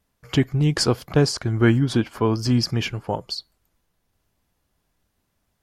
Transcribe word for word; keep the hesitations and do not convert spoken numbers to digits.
Techniques of Tasking were used for these mission forms.